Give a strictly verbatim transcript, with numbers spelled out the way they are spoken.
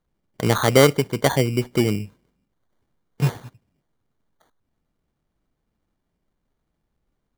انا حضرت افتتاح سبيستون.